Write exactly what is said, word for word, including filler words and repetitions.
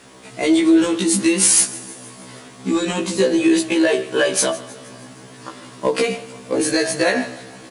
and you will notice this. You will notice that the U S B light lights up. Okay, once that's done,